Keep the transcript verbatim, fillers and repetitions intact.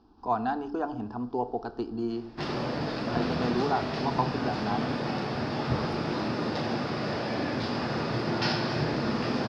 ก่อนหน้านี้ก็ยังเห็นทำตัวปกติดีใครจะไปรู้ล่ะว่าเขาเป็นแบบนั้น